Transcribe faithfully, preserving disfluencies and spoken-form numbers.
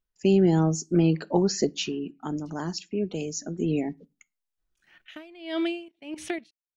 Females make osechi on the last few days of the year. Hi, Naomi. Thanks for